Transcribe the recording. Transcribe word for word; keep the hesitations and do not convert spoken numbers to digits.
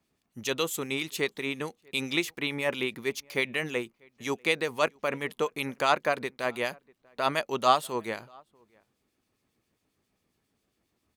ਜਦੋਂ ਸੁਨੀਲ ਛੇਤਰੀ ਨੂੰ English premier league ਵਿੱਚ ਖੇਡਣ ਲਈ ਯੂਕੇ ਦੇ ਵਰਕ ਪਰਮਿਟ ਤੋਂ ਇਨਕਾਰ ਕਰ ਦਿੱਤਾ ਗਿਆ ਤਾਂ ਮੈਂ ਉਦਾਸ ਹੋ ਗਿਆ।